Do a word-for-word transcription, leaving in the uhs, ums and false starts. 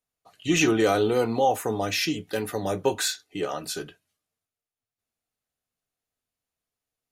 "Usually I learn more from my sheep than from my books," he answered.